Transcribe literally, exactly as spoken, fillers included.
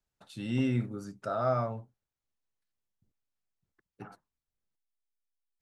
artigos e tal.